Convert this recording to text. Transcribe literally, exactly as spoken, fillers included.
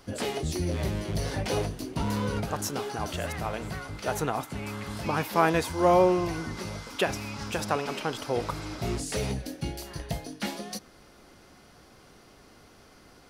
That's enough now, Jess, darling. That's enough. My finest role. Jess, Jess, darling, I'm trying to talk.